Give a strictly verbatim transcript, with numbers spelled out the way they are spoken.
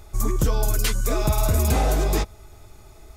We join the God.